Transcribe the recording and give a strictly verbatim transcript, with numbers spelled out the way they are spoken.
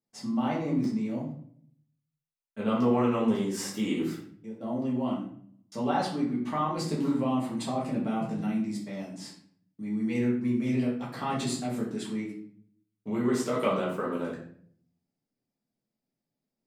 So my name is Neil. And I'm the one and only Steve. You're the only one. So last week we promised to move on from talking about the nineties bands. I mean, we made it, we made it a, a conscious effort this week. We were stuck on that for a minute.